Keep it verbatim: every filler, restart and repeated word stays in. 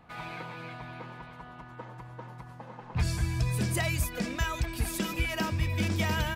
So taste the milk.